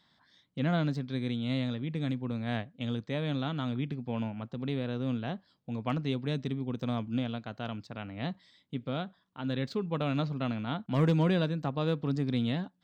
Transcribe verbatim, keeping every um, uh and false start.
என்னடா நினச்சிட்டு இருக்கிறீங்க? எங்களை வீட்டுக்கு அனுப்பிவிடுங்க. எங்களுக்கு தேவையெல்லாம் நாங்கள் வீட்டுக்கு போகணும். மற்றபடி வேறு எதுவும் இல்லை. உங்கள் பணத்தை எப்படியாவது திருப்பி கொடுத்துடும் அப்படின்னு எல்லாம் கத்த ஆரம்பிச்சிடறானுங்க. இப்போ அந்த ரெட் சூட் போட்டவன் என்ன சொல்கிறானுங்கன்னா, மறுபடியும் மறுபடியும் எல்லாத்தையும் தப்பாகவே புரிஞ்சுக்கிறீங்க.